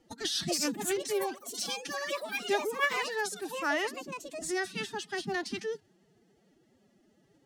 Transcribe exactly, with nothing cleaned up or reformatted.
geschrieben. Sind Sie Titel? Der Oma hätte das gefallen. Sehr vielversprechender Titel.